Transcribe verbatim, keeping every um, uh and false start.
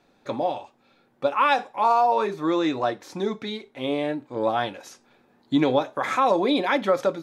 them all. But I've always really liked Snoopy and Linus. You know what? For Halloween, I dressed up as